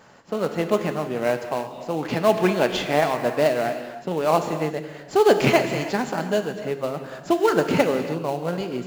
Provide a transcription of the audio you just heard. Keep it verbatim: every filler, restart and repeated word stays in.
So the table cannot be very tall. So we cannot bring a chair on the bed, right? So we all sitting there. So the cat is just under the table. So what the cat will do normally is